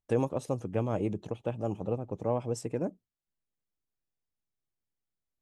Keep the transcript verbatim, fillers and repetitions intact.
أنت يومك اصلا في الجامعه ايه؟ بتروح تحضر محاضراتك وتروح بس كده؟